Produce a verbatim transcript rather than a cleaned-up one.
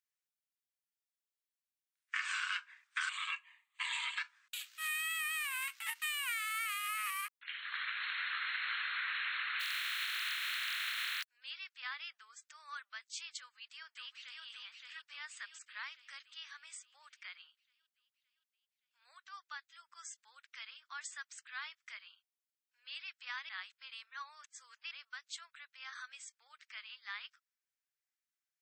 मेरे प्यारे दोस्तों और बच्चे जो वीडियो देख रहे हैं, कृपया सब्सक्राइब करके हमें सपोर्ट करें। मोटू पतलू को सपोर्ट करें और सब्सक्राइब करें। मेरे प्यारे आई मेरे बच्चों कृपया हमें सपोर्ट करें, लाइक